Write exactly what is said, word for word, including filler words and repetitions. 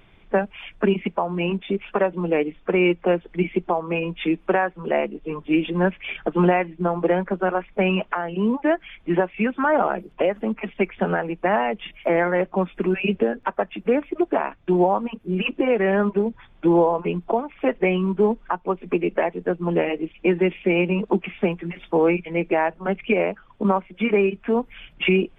principalmente para as mulheres pretas, principalmente para as mulheres indígenas. As mulheres não brancas, elas têm ainda desafios maiores. Essa interseccionalidade, ela é construída a partir desse lugar, do homem liberando, do homem concedendo a possibilidade das mulheres exercerem o que sempre lhes foi negado, mas que é o nosso direito de